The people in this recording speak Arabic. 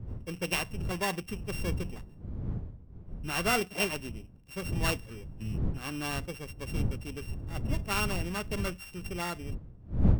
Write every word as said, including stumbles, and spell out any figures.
انت قاعد تدخل باب تشوف قصة وتطلع. مع ذلك حيل عجيبين، قصصهم وايد حلوة، مع انها قصص بسيطة كذا بس اتوقع انا يعني ما كملت السلسلة هذه.